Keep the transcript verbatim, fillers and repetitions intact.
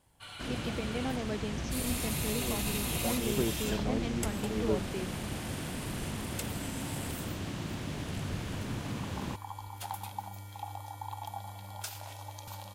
It depended on emergency and temporary combination, legislation and funding to operate.